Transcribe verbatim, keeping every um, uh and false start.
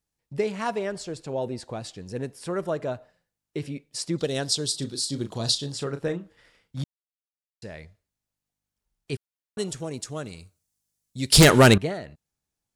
They have answers to all these questions. And it's sort of like a, if you, stupid answer, stupid, stupid question sort of thing. You say, if you run in twenty twenty, you can't run again.